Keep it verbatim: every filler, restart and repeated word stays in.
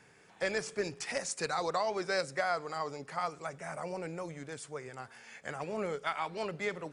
And it's been tested. I would always ask God when I was in college, like, God, I want to know you this way. And I, and I want to, I want to be able to